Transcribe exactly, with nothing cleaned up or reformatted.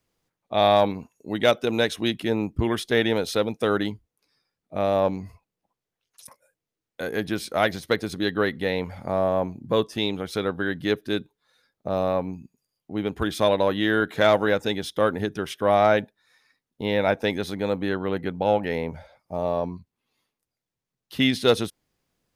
Um, we got them next week in Pooler Stadium at seven thirty. Um, it just, I expect this to be a great game. Um, both teams, like I said, are very gifted. Um, we've been pretty solid all year. Calvary, I think, is starting to hit their stride, and I think this is going to be a really good ball game. Um, keys to us is